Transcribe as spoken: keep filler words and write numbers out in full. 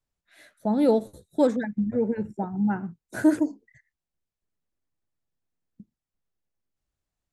黄油和出来就是会黄嘛。